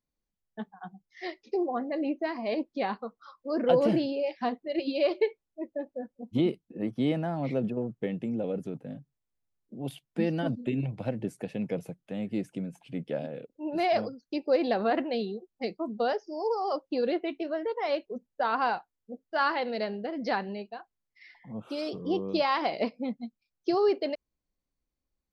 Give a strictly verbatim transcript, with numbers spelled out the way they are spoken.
कि मोनालिसा है क्या, वो रो अच्छा, रही है, हंस रही है। ये ये ना मतलब जो पेंटिंग लवर्स होते हैं उस पे ना दिन भर डिस्कशन कर सकते हैं कि इसकी मिस्ट्री क्या है मैं इसमें। उसकी कोई लवर नहीं हूँ, देखो बस वो क्यूरियोसिटी बोलते हैं ना, एक उत्साह, उत्साह है मेरे अंदर जानने का कि ये ओहो। क्या है। क्यों इतने